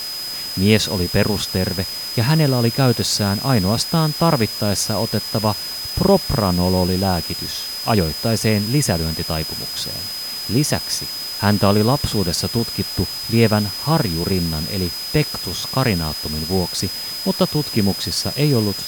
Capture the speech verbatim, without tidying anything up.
Mies oli perusterve ja hänellä oli käytössään ainoastaan tarvittaessa otettava propranololilääkitys ajoittaiseen lisälyöntitaipumukseen. Lisäksi häntä oli lapsuudessa tutkittu lievän harjurinnan eli pectus carinaatumin vuoksi, mutta tutkimuksissa ei ollut